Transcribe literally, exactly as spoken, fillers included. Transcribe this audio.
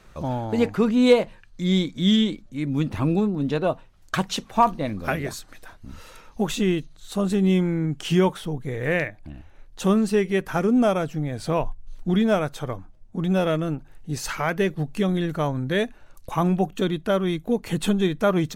어. 이제 거기에 이, 이, 이 문, 당군 문제도 같이 포함되는 거예요. 알겠습니다. 음. 혹시 선생님 기억 속에 네. 전 세계 다른 나라 중에서 우리나라처럼 우리나라는 이 사 대 국경일 가운데 광복절이 따로 있고 개천절이 따로 있지